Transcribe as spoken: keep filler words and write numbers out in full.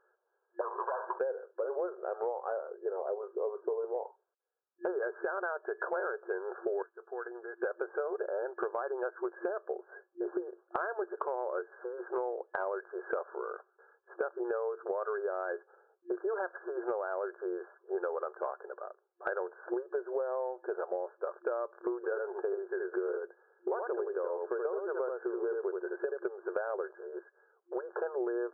It was actually better, but it wasn't. I'm wrong. I, you know, I was, I was totally wrong. Hey, a shout out to Claritin for supporting this episode and providing us with samples. You see, I'm what you call a seasonal allergy sufferer. Stuffy nose, watery eyes. If you have seasonal allergies, you know what I'm talking about. I don't sleep as well because I'm all stuffed up. Food doesn't taste as good. Luckily, though, for those of us who live with the symptoms of allergies, we can live